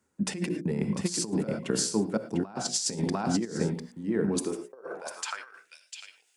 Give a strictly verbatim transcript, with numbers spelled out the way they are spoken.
Take its name, take its name, so that the last saint, last year, saint year was the third that title.